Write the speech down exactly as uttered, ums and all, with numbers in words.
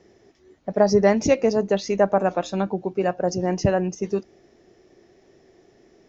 La presidència que és exercida per la persona que ocupi la presidència de l'Institut.